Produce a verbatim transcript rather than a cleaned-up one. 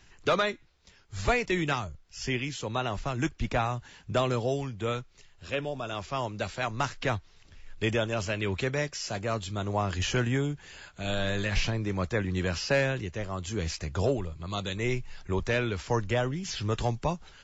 Demain, vingt et une heures, série sur Malenfant, Luc Picard, dans le rôle de Raymond Malenfant, homme d'affaires marquant les dernières années au Québec, saga du manoir Richelieu, euh, la chaîne des motels Universel. Il était rendu, hey, c'était gros, là. À un moment donné, l'hôtel Fort Garry, si je me trompe pas,